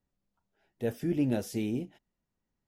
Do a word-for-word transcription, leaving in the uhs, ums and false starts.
Der Fühlinger See